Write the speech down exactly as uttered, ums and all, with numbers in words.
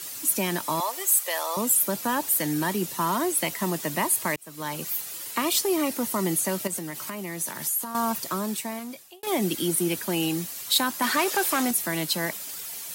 Stand all the spills, slip-ups, and muddy paws that come with the best parts of life. Ashley high-performance sofas and recliners are soft, on-trend, and easy to clean. Shop the high-performance furniture